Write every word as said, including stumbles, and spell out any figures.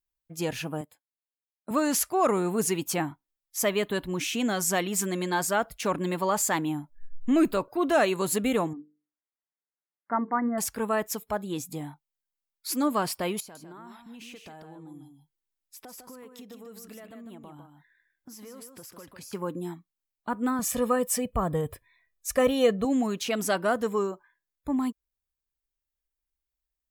Поддерживает. «Вы скорую вызовите», — советует мужчина с зализанными назад черными волосами. «Мы-то куда его заберем?» Компания скрывается в подъезде. Снова остаюсь одна, не считая луны. С тоской окидываю взглядом небо. Звезд-то сколько сегодня. Одна срывается и падает. Скорее думаю, чем загадываю. Помоги.